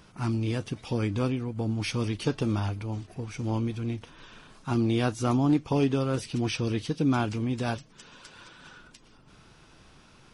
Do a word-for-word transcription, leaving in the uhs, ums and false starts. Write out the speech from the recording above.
امنیت پایداری رو با مشارکت مردم. خب شما میدونید امنیت زمانی پایدار است که مشارکت مردمی در